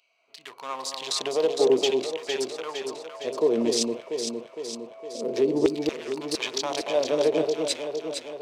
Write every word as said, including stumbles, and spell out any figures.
Dokonalosti, že si dovede poručit věc, kterou jako vymyslí. Že jí vůbec, že třeba řekne, že neřekne,